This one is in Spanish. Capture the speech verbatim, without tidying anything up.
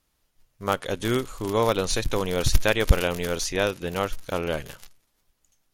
McAdoo jugó baloncesto universitario para la Universidad de North Carolina.